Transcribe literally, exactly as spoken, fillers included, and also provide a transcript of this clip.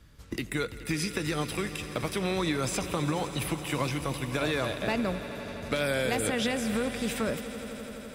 et que t'hésites à dire un truc, à partir du moment où il y a un certain blanc, il faut que tu rajoutes un truc derrière. Bah non. Bah... La sagesse veut qu'il faut...